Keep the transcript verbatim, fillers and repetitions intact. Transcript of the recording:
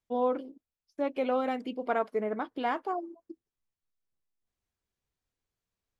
por, o sea, que logran tipo para obtener más plata.